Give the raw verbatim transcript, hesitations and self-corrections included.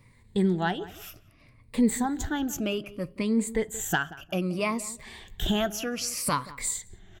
in life can sometimes make the things that suck, and yes, cancer sucks,